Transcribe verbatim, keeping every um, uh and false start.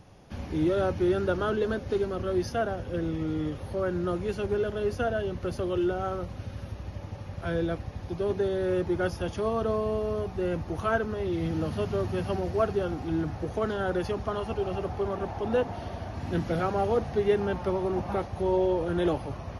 Y yo pidiendo amablemente que me revisara, el joven no quiso que le revisara y empezó con la, la actitud de picarse a choro, de empujarme, y nosotros que somos guardias, el empujón es agresión para nosotros y nosotros podemos responder. Empezamos a golpe y él me pegó con un casco en el ojo.